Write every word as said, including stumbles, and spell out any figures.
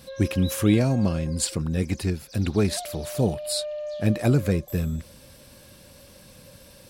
we can free our minds from negative and wasteful thoughts and elevate them